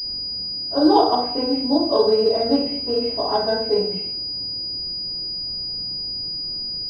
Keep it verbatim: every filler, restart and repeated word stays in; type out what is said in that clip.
A lot of things move away and make space for other things.